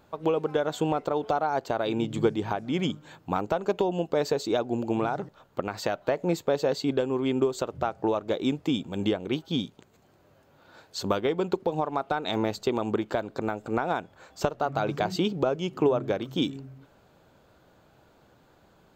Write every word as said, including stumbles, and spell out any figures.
Sepak bola berdarah Sumatera Utara, acara ini juga dihadiri mantan Ketua Umum P S S I Agung Gumelar, penasihat teknis P S S I Danur Windo, serta keluarga inti mendiang Ricky. Sebagai bentuk penghormatan, M S C memberikan kenang-kenangan serta tali kasih bagi keluarga Ricky.